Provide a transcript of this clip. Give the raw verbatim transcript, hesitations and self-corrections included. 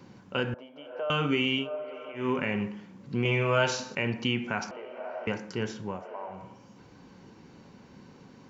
A digital weighing scale and numerous empty plastic objects were found.